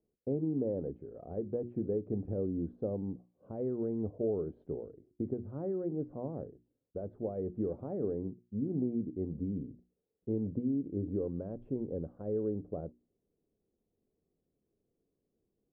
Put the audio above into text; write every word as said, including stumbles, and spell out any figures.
Any manager, I bet you they can tell you some hiring horror story, because hiring is hard. That's why if you're hiring, you need Indeed. Indeed is your matching and hiring platform.